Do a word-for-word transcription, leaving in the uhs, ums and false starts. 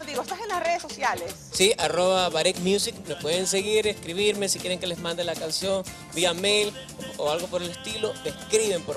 Digo, ¿estás en las redes sociales? Sí, arroba Barek Music, me pueden seguir, escribirme si quieren que les mande la canción vía mail o, o algo por el estilo, me escriben por